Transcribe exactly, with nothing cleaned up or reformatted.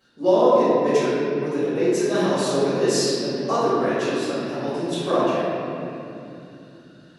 Long and bitter were the debates in the House over this and other branches of Hamilton's project.